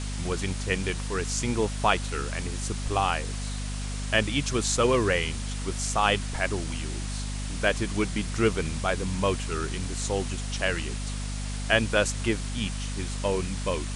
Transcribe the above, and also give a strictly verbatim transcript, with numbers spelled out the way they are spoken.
and was intended for a single fighter and his supplies, and each was so arranged with side paddle wheels that it would be driven by the motor in the soldier's chariot, and thus give each his own boat.